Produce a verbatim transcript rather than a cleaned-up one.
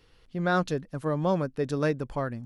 He mounted, and for a moment they delayed the parting.